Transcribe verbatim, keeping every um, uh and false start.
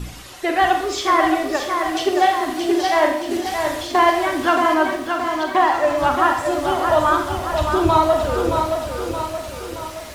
Deməli bu şəriyyət, kimlər bu şəriyyət, şəriyyət qazanadı, qazanadı, haqsızlıq olan dumalıdır.